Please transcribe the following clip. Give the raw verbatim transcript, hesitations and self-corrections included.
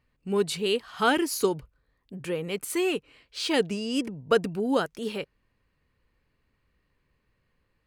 مجھے ہر صبح ڈرینیج سے شدید بدبو آتی ہے۔